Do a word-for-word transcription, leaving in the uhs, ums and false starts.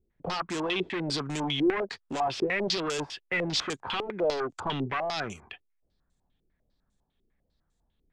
populations of New York, Los Angeles, and Chicago combined.